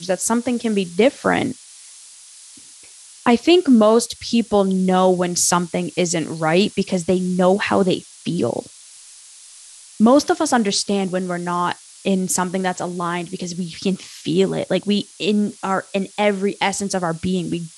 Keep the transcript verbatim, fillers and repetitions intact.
that something can be different. I think most people know when something isn't right because they know how they feel. Most of us understand when we're not in something that's aligned because we can feel it. Like we in our, in every essence of our being, we